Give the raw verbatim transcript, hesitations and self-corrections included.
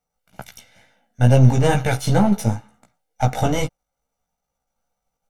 Madame Gaudin impertinente? Apprenez